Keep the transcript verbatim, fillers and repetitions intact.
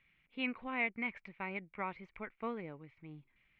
He inquired next if I had brought his portfolio with me.